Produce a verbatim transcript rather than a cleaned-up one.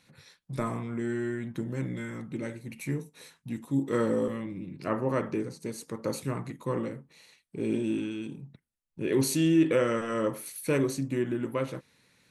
dans le domaine euh, de l'agriculture. Du coup, euh, avoir des, des exploitations agricoles et, et aussi euh, faire aussi de l'élevage